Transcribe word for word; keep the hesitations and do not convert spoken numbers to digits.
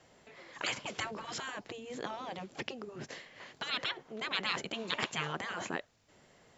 I think it's damn gross ah please ugh damn freaking gross no that time then my dad was eating 鸭脚 then I was like